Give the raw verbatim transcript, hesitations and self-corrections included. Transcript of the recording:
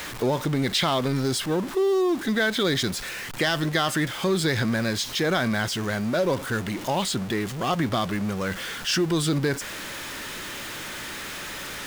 welcoming a child into this world. Woo! Congratulations. Gavin Gottfried, Jose Jimenez, Jedi Master Ran, Metal Kirby, Awesome Dave, Robbie Bobby Miller, Shrubbles and Bits,